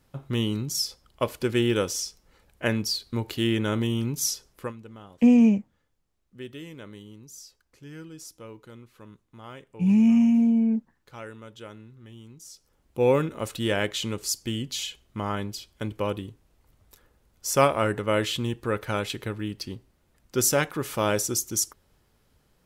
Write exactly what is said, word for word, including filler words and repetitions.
means of the Vedas, and Mukhena means from the mouth. Eh. Vedena means clearly spoken from my own eh. mouth. Karmajan means born of the action of speech, mind, and body. Sa Ardavarshini Prakashika Riti. The sacrifices described